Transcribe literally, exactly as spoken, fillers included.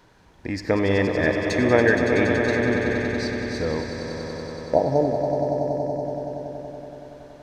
These come in at two hundred eighty-two degrees, so